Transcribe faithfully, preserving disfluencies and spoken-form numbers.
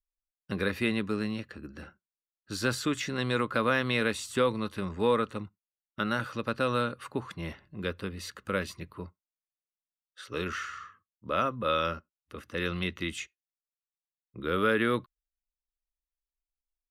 Аграфене было некогда. С засученными рукавами и расстегнутым воротом она хлопотала в кухне, готовясь к празднику. — Слышь, баба, — повторил Митрич, — говорю,